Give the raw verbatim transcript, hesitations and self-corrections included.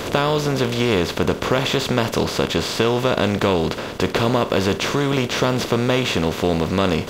thousands of years for the precious metals such as silver and gold to come up as a truly transformational form of money.